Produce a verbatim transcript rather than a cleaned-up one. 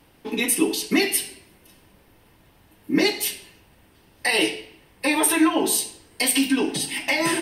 Geht's los. Mit? Mit? Ey, ey, was denn los? Es geht los. L